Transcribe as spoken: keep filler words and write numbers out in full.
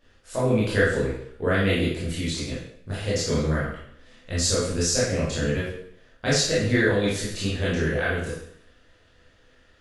Follow me carefully, or I may get confused again. My head's going round. And so for the second alternative, I spent here only fifteen hundred out of the